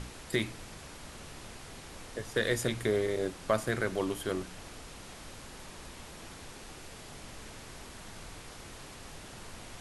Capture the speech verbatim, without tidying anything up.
Sí, ese es el que pasa y revoluciona.